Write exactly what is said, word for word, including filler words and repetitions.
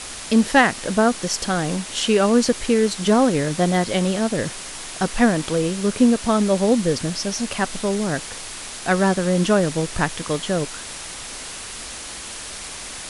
In fact, about this time she always appears jollier than at any other, apparently looking upon the whole business as a capital lark, a rather enjoyable practical joke.